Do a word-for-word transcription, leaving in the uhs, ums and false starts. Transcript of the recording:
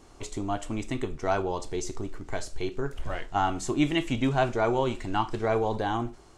too much. When you think of drywall, it's basically compressed paper. Right. Um, so even if you do have drywall, you can knock the drywall down,